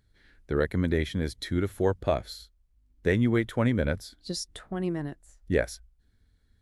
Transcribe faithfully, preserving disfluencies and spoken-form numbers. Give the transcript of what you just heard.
The recommendation is two to four puffs. Then you wait twenty minutes. Just twenty minutes? Yes.